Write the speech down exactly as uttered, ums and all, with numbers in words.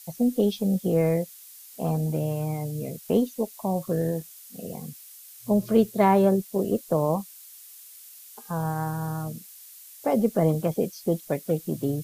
presentation here, and then your Facebook cover. Ayan. Kung free trial po ito, uh, pwede pa rin kasi it's good for thirty days.